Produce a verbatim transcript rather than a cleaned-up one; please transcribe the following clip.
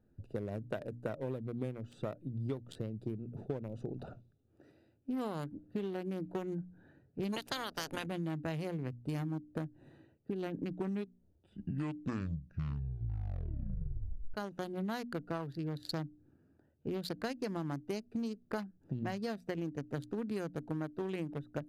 hetkellä, että, että olemme menossa jokseenkin huonoon suuntaan? Joo, kyllä niin kuin, ei me sanota, että me mennään päin helvettiä, mutta kyllä niin kuin nyt jotenkin kaltainen aikakausi, jossa, jossa kaiken maailman tekniikka, hmm. mä jaostelin tätä studiota, kun mä tulin, koska